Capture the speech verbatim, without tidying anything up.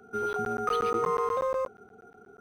Wochenende zu sehen.